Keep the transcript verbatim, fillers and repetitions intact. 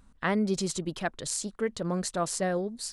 and it is to be kept a secret amongst ourselves.